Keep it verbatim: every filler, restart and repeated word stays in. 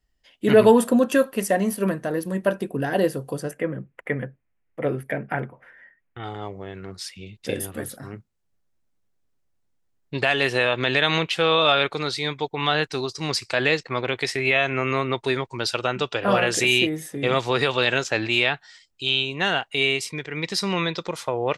Y luego Ujú. busco mucho que sean instrumentales muy particulares o cosas que me, que me produzcan algo. Ah, bueno, sí, Entonces, tienes pues, ah, razón. Dale, Sebas, me alegra mucho haber conocido un poco más de tus gustos musicales, que me acuerdo que ese día no, no, no pudimos conversar tanto, pero ah, ahora ok, sí sí, sí. hemos podido ponernos al día. Y nada, eh, si me permites un momento, por favor,